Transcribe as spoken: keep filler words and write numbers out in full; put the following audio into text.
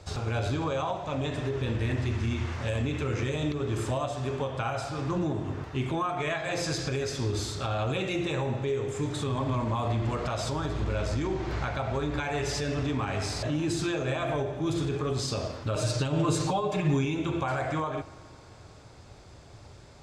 O Brasil é altamente dependente de é, nitrogênio, de fósforo, de potássio do mundo. E com a guerra, esses preços, além de interromper o fluxo normal de importações do Brasil, acabou encarecendo demais. E isso eleva o custo de produção. Nós estamos contribuindo para que o agricultor